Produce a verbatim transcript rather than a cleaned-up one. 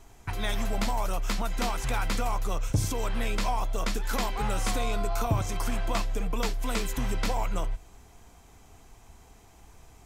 Now you a martyr, my darts got darker. Sword named Arthur, the carpenter. Stay in the cars and creep up, then blow flames through your partner.